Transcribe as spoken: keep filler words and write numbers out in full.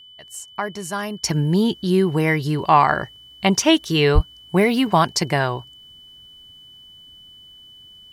are designed to meet you where you are and take you where you want to go.